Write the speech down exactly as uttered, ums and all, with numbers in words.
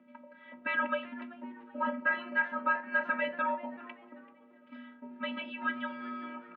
Pero may one time nasa, nasa metro, may naiwan yung